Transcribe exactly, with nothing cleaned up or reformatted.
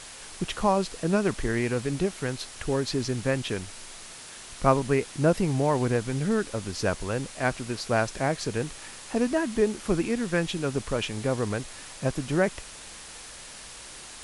which caused another period of indifference towards his invention. Probably nothing more would have been heard of the Zeppelin after this last accident had it not been for the intervention of the Prussian government at the direct